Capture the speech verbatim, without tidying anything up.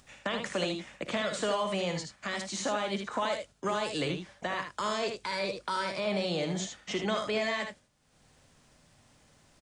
Thankfully, the Council of Ians has decided quite rightly that I A I N Ians should not be allowed